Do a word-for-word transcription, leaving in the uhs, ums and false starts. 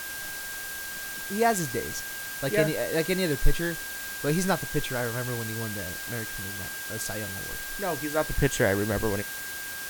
he has his days, like yeah. any like any other pitcher. But he's not the pitcher I remember when he won the American League uh, Cy Young Award. No, he's not the pitcher I remember when he.